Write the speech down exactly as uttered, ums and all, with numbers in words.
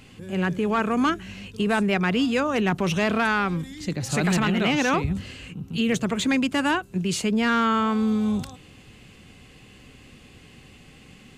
En la antigua Roma iban de amarillo, en la posguerra se casaban, se casaban de negro. De negro sí. Y nuestra próxima invitada diseña